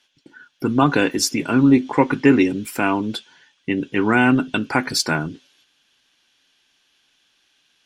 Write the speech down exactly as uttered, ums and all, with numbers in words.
The mugger is the only crocodilian found in Iran and Pakistan.